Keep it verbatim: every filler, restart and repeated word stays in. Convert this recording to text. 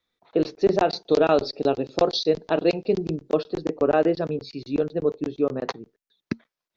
Els tres arcs torals que la reforcen arrenquen d'impostes decorades amb incisions de motius geomètrics.